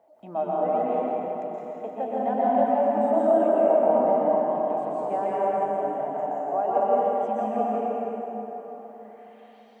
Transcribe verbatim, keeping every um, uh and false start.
I modo de vivir, estas dinámicas no solo le proponen conflictos sociales y actuales, sino que